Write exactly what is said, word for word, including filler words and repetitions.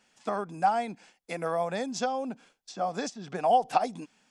third and nine in their own end zone. So this has been all Titan.